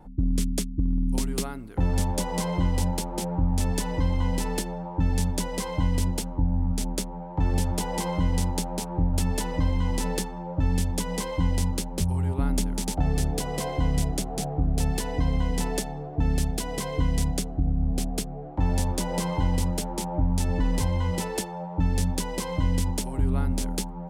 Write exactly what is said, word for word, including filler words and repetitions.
Oleolander. Oleolander. Oleolander.